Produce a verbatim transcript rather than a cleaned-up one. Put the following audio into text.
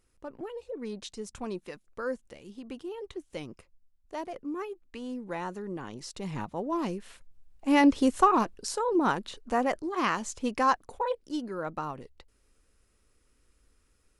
But when he reached his twenty-fifth birthday, he began to think that it might be rather nice to have a wife. And he thought so much that at last he got quite eager about it.